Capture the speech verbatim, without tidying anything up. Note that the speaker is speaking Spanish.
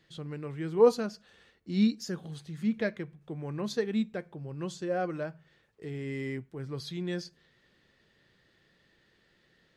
son menos riesgosas y se justifica que como no se grita, como no se habla, eh, pues los cines